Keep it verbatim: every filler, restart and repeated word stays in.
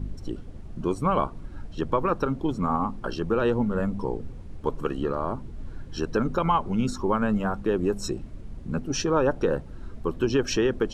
Doznala, že Pavla Trnku zná a že byla jeho milenkou. Potvrdila, že Trnka má u ní schované nějaké věci. Netušila jaké, protože vše je pečlivé